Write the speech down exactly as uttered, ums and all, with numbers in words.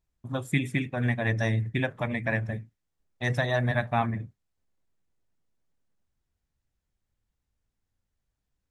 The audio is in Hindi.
मतलब फिल फिल करने का रहता है, फिलअप करने का रहता है। ऐसा यार मेरा काम है।